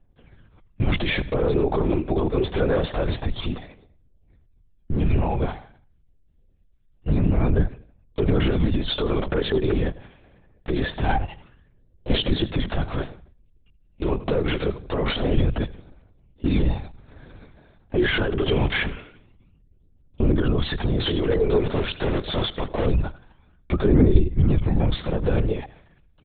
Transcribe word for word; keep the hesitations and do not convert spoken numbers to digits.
Может, еще под укромным уголком страны остались такие? Немного. Не надо. Продолжай глядеть в сторону, попросил Илья. Перестань. И что теперь как вы? И вот так же, как прошлое лето. Или решать будем общим. Он вернулся к ней с удивлением, заметив, что лицо спокойно. По крайней мере, нет на нем страдания.